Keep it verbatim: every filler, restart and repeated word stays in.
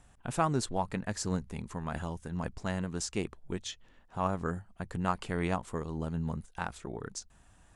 I found this walk an excellent thing for my health and my plan of escape, which, however, I could not carry out for eleven months afterwards.